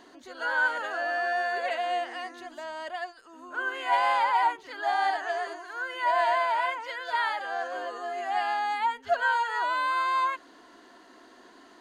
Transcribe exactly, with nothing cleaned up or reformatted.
Enchiladas, yeah, enchiladas, ooh yeah, enchiladas, ooh yeah, enchiladas, ooh yeah, enchiladas.